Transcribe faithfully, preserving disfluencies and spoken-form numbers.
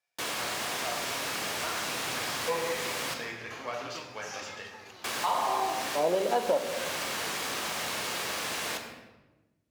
seis tres cuatro cincuenta siete. اه للأسف